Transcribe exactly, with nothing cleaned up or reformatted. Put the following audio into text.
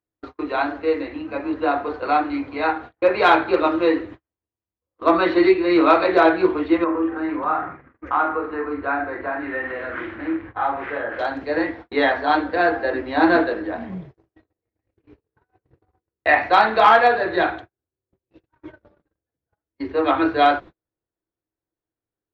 उसको जानते नहीं, कभी उसने आपको सलाम नहीं किया, कभी आपके गम में गम में शरीक नहीं हुआ, कभी आपकी खुशी में खुश नहीं हुआ, आपको से कोई जान पहचानी रह देना कुछ नहीं, आप उसे एहसान करें। ये एहसान का दरमियाना दर्जा है, एहसान का आला दर्जा। इस मोहम्मद